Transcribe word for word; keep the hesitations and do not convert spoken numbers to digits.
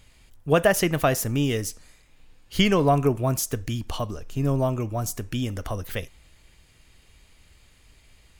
What that signifies to me is he no longer wants to be public. He no longer wants to be in the public face.